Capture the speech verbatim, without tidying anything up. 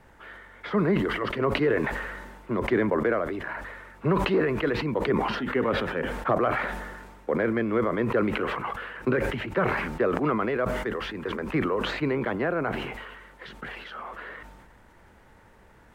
Son ellos los que no quieren. No quieren volver a la vida. No quieren que les invoquemos. ¿Y qué vas a hacer? Hablar. Ponerme nuevamente al micrófono. Rectificar de alguna manera, pero sin desmentirlo, sin engañar a nadie. Es preciso.